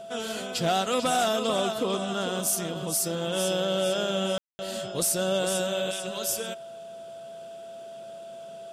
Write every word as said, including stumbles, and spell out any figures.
کربلا کن نصیب حسین حسین حسین